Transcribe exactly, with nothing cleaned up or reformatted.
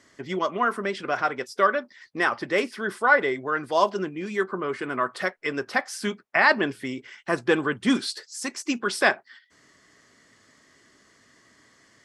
If you want more information about how to get started, now today through Friday, we're involved in the New Year promotion, and our tech in the TechSoup admin fee has been reduced sixty percent.